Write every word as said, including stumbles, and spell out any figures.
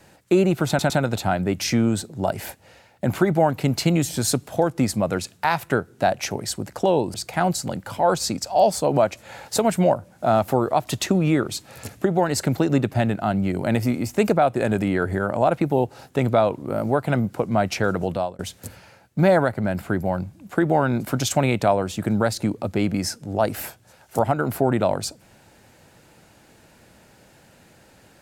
eighty percent of the time, they choose life. And Preborn continues to support these mothers after that choice with clothes, counseling, car seats, all so much, so much more uh, for up to two years. Preborn is completely dependent on you. And if you think about the end of the year here, a lot of people think about uh, where can I put my charitable dollars? May I recommend Preborn? Preborn, for just twenty-eight dollars, you can rescue a baby's life. For one hundred forty dollars,